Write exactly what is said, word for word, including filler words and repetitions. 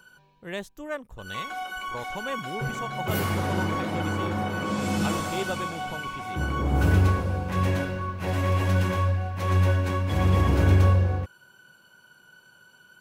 ৰেষ্টুৰেণ্টখনে প্ৰথমে মোৰ পিছত অহা লোকসকলক খাদ্য দিছিল আৰু সেইবাবে মোৰ খং উঠিছিল।